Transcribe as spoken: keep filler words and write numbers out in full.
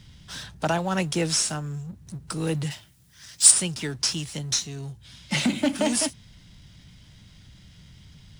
but I want to give some good sink your teeth into goose